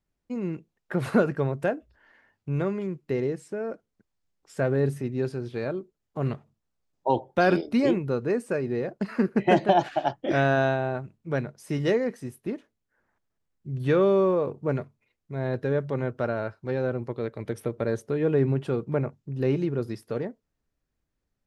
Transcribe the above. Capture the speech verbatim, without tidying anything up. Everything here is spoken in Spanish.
Mm, Como, como tal, no me interesa saber si Dios es real o no. Ok. Partiendo de esa idea, ah, bueno, si llega a existir, yo, bueno, eh, te voy a poner para, voy a dar un poco de contexto para esto. Yo leí mucho, bueno, leí libros de historia